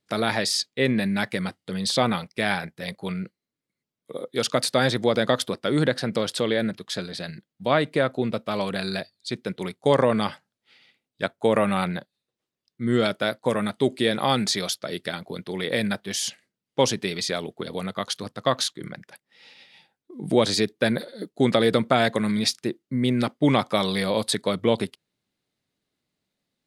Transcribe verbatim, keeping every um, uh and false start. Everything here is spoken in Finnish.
lähes ennennäkemättömin sanankääntein, kun jos katsotaan ensin vuoteen kaksituhattayhdeksäntoista, se oli ennätyksellisen vaikea kuntataloudelle. Sitten tuli korona ja koronan myötä, koronatukien ansiosta ikään kuin tuli ennätys positiivisia lukuja vuonna kaksituhattakaksikymmentä. Vuosi sitten Kuntaliiton pääekonomisti Minna Punakallio otsikoi blogi